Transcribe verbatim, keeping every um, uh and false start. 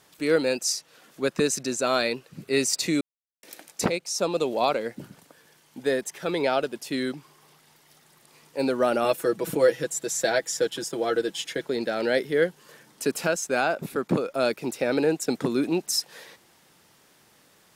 experiments with this design is to take some of the water that's coming out of the tube in the runoff or before it hits the sac, such as the water that's trickling down right here, to test that for uh, contaminants and pollutants.